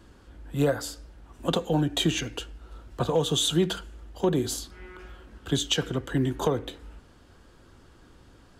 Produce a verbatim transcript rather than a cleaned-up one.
Yes, not only t-shirt, but also sweet hoodies. Please check the printing quality.